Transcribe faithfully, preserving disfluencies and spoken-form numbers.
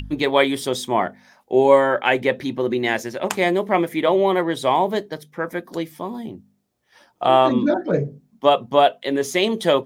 get why you're so smart. Or I get people to be nasty. I say, okay, no problem. If you don't want to resolve it, that's perfectly fine. Um, exactly. But but in the same token,